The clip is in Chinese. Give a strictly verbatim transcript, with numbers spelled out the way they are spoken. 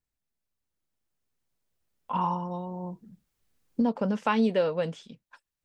哦，那可能翻译的问题。